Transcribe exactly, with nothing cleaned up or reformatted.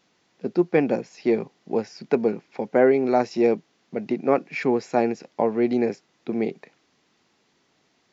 the two pandas here were suitable for pairing last year but did not show signs of readiness to mate